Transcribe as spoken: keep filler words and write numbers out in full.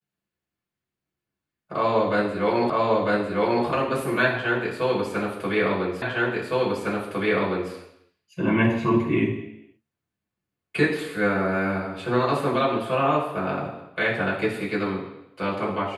اه بنزل هو مخ... اه بنزل هو مؤخرا بس مريح عشان عندي اصابه، بس انا في الطبيعي اه بنزل عشان عندي اصابه، بس انا في الطبيعي اه بنزل. سلامات، إصابة إيه؟ كتف، آه، عشان انا اصلا بلعب مصارعه، فوقعت على كتفي كده من تلات اربع